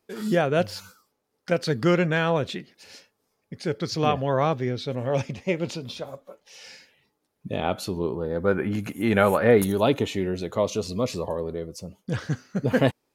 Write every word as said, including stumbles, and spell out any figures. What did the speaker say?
Yeah, that's that's a good analogy, except it's a lot yeah. more obvious in a Harley Davidson shop. But yeah, absolutely. But you you know, hey, you like a Shooters, it costs just as much as a Harley Davidson.